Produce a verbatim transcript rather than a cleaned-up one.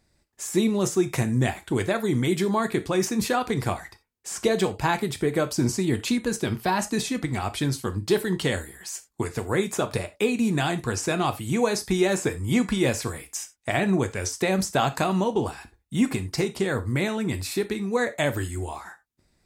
Seamlessly connect with every major marketplace and shopping cart. Schedule package pickups and see your cheapest and fastest shipping options from different carriers, with rates up to eighty-nine percent off U S P S and U P S rates. And with the Stamps dot com mobile app, you can take care of mailing and shipping wherever you are.